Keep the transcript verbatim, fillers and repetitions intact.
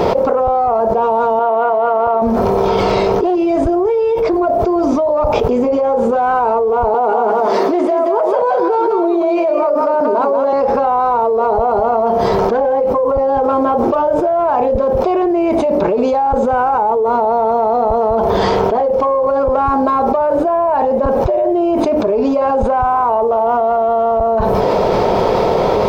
продам. Из лык мотузок извязала, взяла свого милого, налегала, та й повела на базар, до терниці прив'язала, та й повела на базар, до терниці прив'язала.